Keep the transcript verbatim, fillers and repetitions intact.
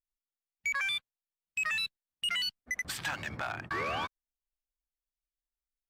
Standing by.